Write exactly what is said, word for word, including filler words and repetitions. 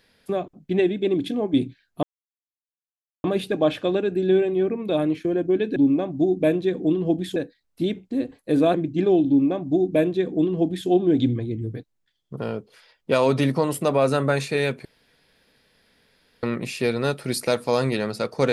Aslında bir nevi benim için hobi. Ama işte başkaları dil öğreniyorum da hani şöyle böyle de olduğundan bu bence onun hobisi deyip de e zaten bir dil olduğundan bu bence onun hobisi olmuyor gibime geliyor benim. Evet. Ya o dil konusunda bazen ben şey yapıyorum, iş yerine turistler falan geliyor. Mesela Kore